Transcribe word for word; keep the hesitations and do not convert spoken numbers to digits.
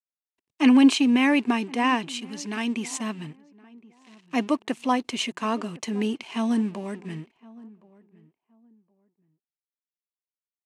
And when she married my dad, she was ninety-seven. I booked a flight to Chicago to meet Helen Boardman.